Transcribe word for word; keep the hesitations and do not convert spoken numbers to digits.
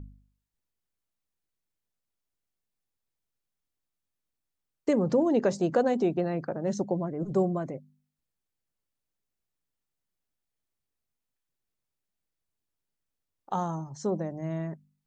でもどうにかして行かないといけないからね、そこまで、うどんまで。ああ、そうだよね。